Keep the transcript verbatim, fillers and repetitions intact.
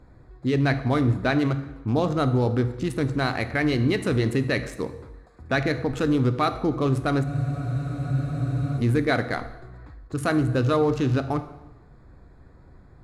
Jednak moim zdaniem można byłoby wcisnąć na ekranie nieco więcej tekstu. Tak jak w poprzednim wypadku korzystamy z zegarka. Czasami zdarzało się, że on